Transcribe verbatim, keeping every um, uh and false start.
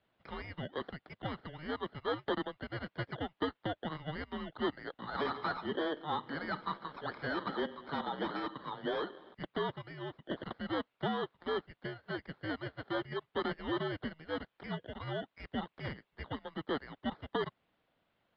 incluido a su equipo de seguridad nacional para mantener estrecho contacto con el gobierno de Ucrania. Estados Unidos ofrecerá toda la asistencia que sea necesaria para ayudar a determinar qué ocurrió y por qué, dijo el mandatario. Por su parte,